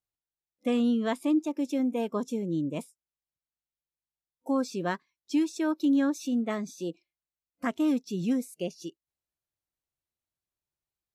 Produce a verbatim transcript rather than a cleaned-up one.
定員は先着順でごじゅうにんです。講師は中小企業診断士、竹内祐介氏。